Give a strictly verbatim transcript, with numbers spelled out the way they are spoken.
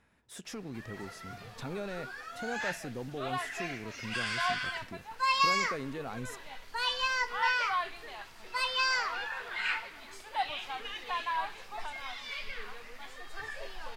수출국이 되고 있습니다. 작년에 천연가스 넘버원 수출국으로 등장했습니다. 드디어. 그러니까 이제는 안 쓰...